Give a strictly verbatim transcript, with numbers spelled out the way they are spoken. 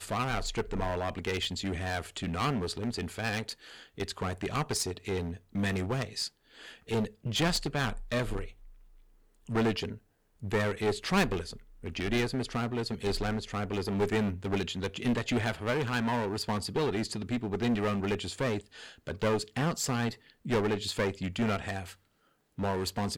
far outstrip the moral obligations you have to non-Muslims. In fact, it's quite the opposite in many ways. In just about every religion, there is tribalism. Judaism is tribalism, Islam is tribalism within the religion, that in that you have very high moral responsibilities to the people within your own religious faith, but those outside your religious faith you do not have moral responsibilities